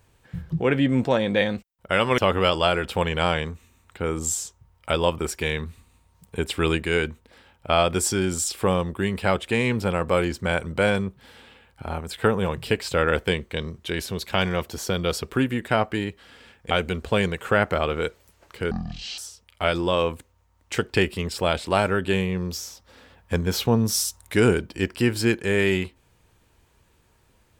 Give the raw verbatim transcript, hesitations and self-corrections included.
What have you been playing, Dan? All right, I'm going to talk about Ladder twenty-nine because I love this game. It's really good. Uh, this is from Green Couch Games and our buddies Matt and Ben. Um, it's currently on Kickstarter, I think, and Jason was kind enough to send us a preview copy. I've been playing the crap out of it because I love trick-taking slash ladder games, and this one's good. It gives it a